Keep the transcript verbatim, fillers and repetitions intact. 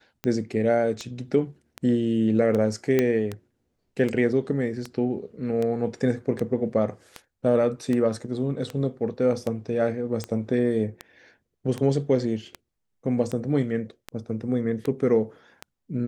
desde que era chiquito. Y la verdad es que, que el riesgo que me dices tú no, no te tienes por qué preocupar. La verdad, sí, básquet es un, es un deporte bastante ágil, bastante, pues, ¿cómo se puede decir? Con bastante movimiento, bastante movimiento, pero